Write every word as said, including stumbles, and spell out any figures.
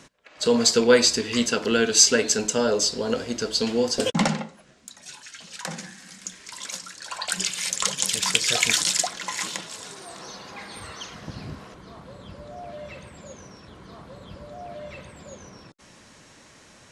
It's almost a waste to heat up a load of slates and tiles. Why not heat up some water? Just a second.